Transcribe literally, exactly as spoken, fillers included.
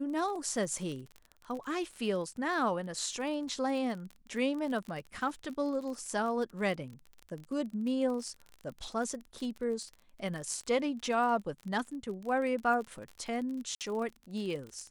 "You know," says he, "how I feels now in a strange land, dreamin' of my comfortable little cell at Redding, the good meals, the pleasant keepers, and a steady job with nothing to worry about for ten short years."